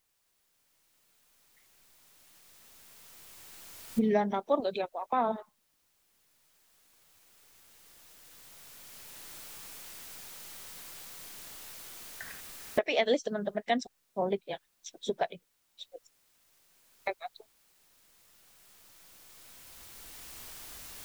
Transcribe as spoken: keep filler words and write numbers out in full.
Giliran rapor nggak diapa-apa. Tapi at least teman-teman kan solid ya. Suka deh. Suka.